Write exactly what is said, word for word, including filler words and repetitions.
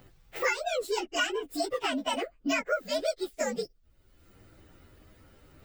Financial planner చేతకానితనం నాకు వెర్రెకిస్తోంది.